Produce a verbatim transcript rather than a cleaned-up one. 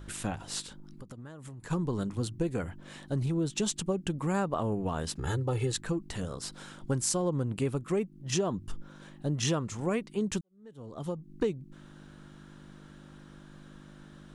fast. But the man from Cumberland was bigger, and he was just about to grab our wise man by his coattails when Solomon gave a great jump and jumped right into the middle of a big